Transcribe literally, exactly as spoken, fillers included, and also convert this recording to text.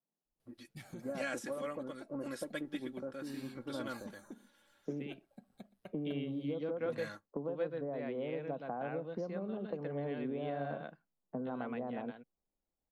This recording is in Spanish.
Ya, ya se, se fueron, fueron con un, un spec de dificultad así impresionante. Sí. Y, y yo creo que tuve desde ayer en la tarde haciéndolo y terminé el día en la mañana.